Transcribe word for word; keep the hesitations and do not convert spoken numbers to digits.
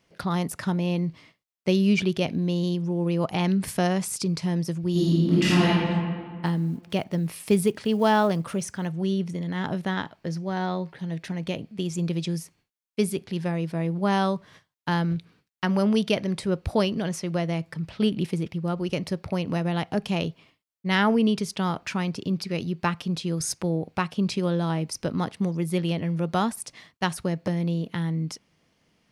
clients come in, they usually get me, Rory or Em first in terms of we, we try and um, get them physically well, and Chris kind of weaves in and out of that as well, kind of trying to get these individuals physically very, very well. Um, and when we get them to a point, not necessarily where they're completely physically well, but we get to a point where we're like, okay, now we need to start trying to integrate you back into your sport, back into your lives, but much more resilient and robust. That's where Bernie and